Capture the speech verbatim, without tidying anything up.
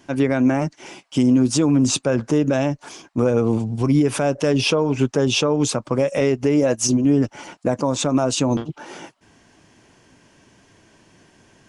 environnement qui nous dit aux municipalités, ben, vous pourriez faire telle chose ou telle chose, ça pourrait aider à diminuer la consommation d'eau.